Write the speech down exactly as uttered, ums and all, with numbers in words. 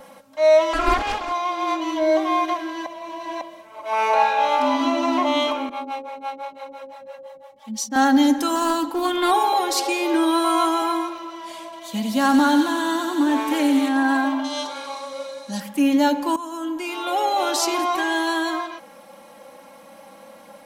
Αισθάνε το κουνό σκηνό, χέρια μαλάμα τέλεια, δαχτύλια κοντιλό σιρτά.